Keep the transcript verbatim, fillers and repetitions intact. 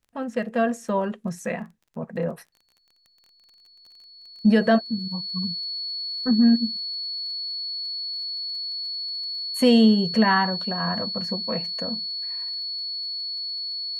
Concierto del Sol, o sea, por Dios. Yo tampoco. Ujú. Sí, claro, claro, por supuesto.